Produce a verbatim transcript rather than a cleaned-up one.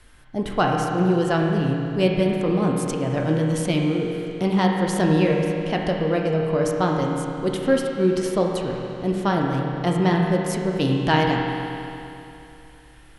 And twice, when he was on leave, we had been for months together under the same roof, and had for some years kept up a regular correspondence, which first grew desultory, and finally, as manhood supervened, died out.